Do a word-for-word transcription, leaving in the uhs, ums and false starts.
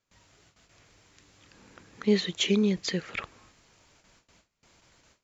изучение цифр